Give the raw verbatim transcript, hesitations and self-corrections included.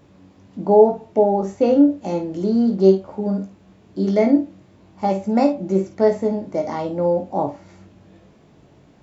Goh Poh Seng and Lee Geck Hoon Ellen has met this person that I know of